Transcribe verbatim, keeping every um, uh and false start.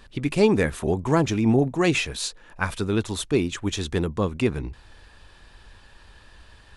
He became therefore gradually more gracious after the little speech which has been above given.